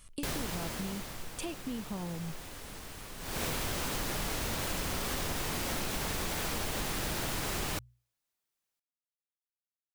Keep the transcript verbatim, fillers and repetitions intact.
If you love me, take me home.